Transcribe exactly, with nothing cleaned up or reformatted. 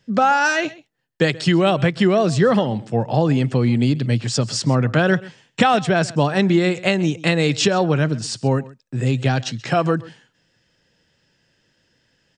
by BetQL. BetQL is your home for all the info you need to make yourself a smarter, better. College basketball, N B A, and the N H L, whatever the sport, they got you covered.